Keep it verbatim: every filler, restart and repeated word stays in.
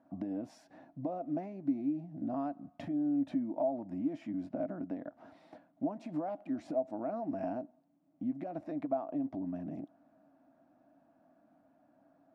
this, but maybe not tuned to all of the issues that are there. Once you've wrapped yourself around that, you've got to think about implementing.